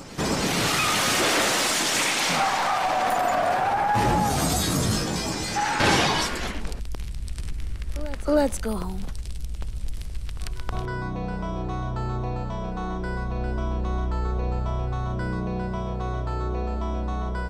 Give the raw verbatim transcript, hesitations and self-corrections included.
Let's go home.